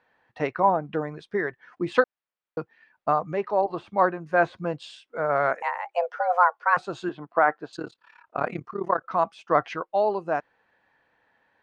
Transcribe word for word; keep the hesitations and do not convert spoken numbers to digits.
take on during this period. We certainly uh, make all the smart investments, uh, improve our processes and practices, uh, improve our comp structure, all of that.